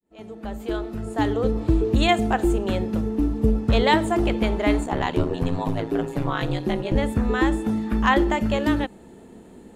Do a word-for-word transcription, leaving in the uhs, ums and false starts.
Educación, salud y esparcimiento. El alza que tendrá el salario mínimo el próximo año también es más alta que la